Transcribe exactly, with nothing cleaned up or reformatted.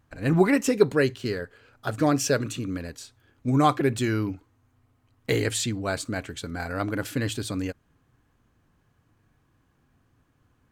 And we're going to take a break here. I've gone seventeen minutes. We're not going to do A F C West metrics that matter. I'm going to finish this on the